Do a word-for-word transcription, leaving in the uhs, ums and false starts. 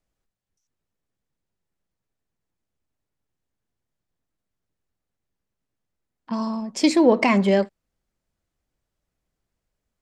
哦，其实我感觉